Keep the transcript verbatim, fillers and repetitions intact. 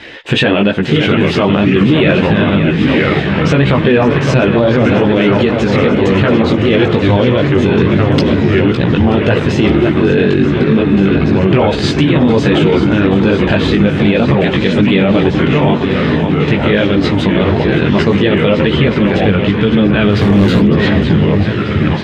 förtjänar definitivt att fram ännu mer. Sen är det klart, det är alltid så här, vad jag hörde om ägget, så kan man som helhet också ha ju verkligen en defensiv bra system, om man säger så. Om det är Percy med flera saker tycker jag fungerar väldigt bra. Jag tycker även som, som att man ska inte jämföra, för det är helt olika spelartyper, men även som, som, som